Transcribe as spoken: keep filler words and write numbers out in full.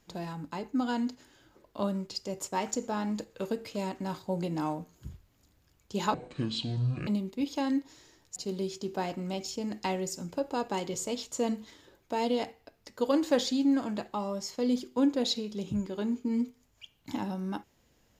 Abenteuer am Alpenrand und der zweite Band Rückkehr nach Rogenau. Die Hauptpersonen in den Büchern sind natürlich die beiden Mädchen Iris und Pippa, beide sechzehn, beide grundverschieden und aus völlig unterschiedlichen Gründen. Ähm,